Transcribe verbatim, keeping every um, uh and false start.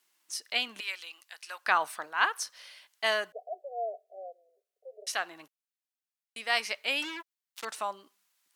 één leerling het lokaal verlaat. Uh, de andere um, staan in een... Die wijzen één soort van